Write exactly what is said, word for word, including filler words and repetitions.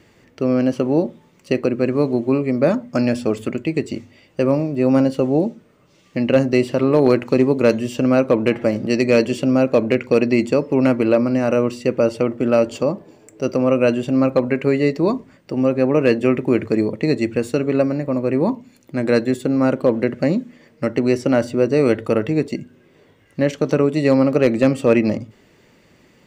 तुम मैंने सब चेक कर गूगल किंबा अन्य सोर्स रु ठीक अच्छे। एवं जो मैंने सब एंट्रांस दे सारल वेट कर ग्रेजुएशन मार्क अपडेट पाई जदि ग्रेजुएशन मार्क अपडेट कर देछ पुराना पिला माने आर वर्षिया पास आउट पिला अच्छो तो तुम ग्रेजुएशन मार्क अपडेट हो जाइए तुम केवल रिजल्ट को वेट कर ठीक अच्छे। फ्रेशर पिला माने कौन कर ना ग्रेजुएशन मार्क अपडेट पाई नोटिफिकेशन आसवा जाए वेट कर ठीक अच्छे। नेक्स्ट कथा रोचे जो मनकर एग्जाम सरी ना